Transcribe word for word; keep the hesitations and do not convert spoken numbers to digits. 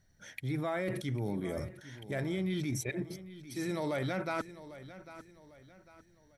Rivayet gibi oluyor. Yani yenildiysen sizin olaylar daha